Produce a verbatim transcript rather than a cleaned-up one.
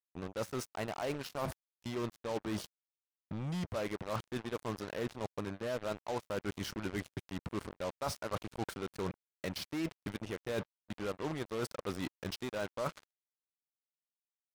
Und das ist eine Eigenschaft, die uns, glaube ich, nie beigebracht wird, weder von unseren Eltern noch von den Lehrern, außer durch die Schule, wirklich durch die Prüfung. Da auch das einfach die Drucksituation entsteht. Die wird nicht erklärt, wie du damit umgehen sollst, aber sie entsteht einfach.